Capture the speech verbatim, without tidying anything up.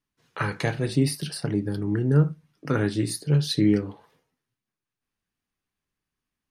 A aquest registre se li denomina registre civil.